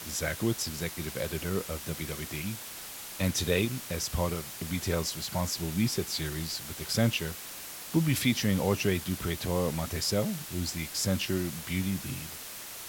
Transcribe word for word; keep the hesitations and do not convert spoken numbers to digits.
Zakowicz, Executive Editor of W W D, and today, as part of Retail's Responsible Reset series with Accenture, we'll be featuring Audrey Dupretor Montesel, who's the Accenture Beauty Lead.